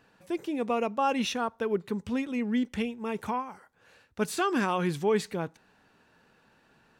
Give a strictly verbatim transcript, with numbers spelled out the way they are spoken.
thinking about a body shop that would completely repaint my car. But somehow his voice got